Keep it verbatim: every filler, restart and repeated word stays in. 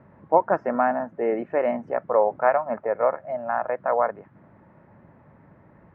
Pocas semanas de diferencia provocaron el terror en la retaguardia.